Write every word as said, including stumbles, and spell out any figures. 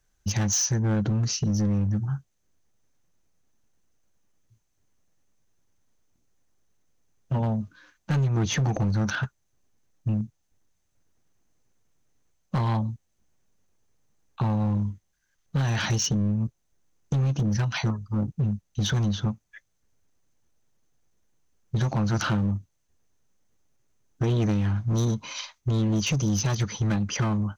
你想吃个东西之类的吗？哦，那你有没有去过广州塔？嗯，哦哦，那还还行，因为顶上还有个，嗯，你说你说，你说广州塔吗？可以的呀，你你你去底下就可以买票了。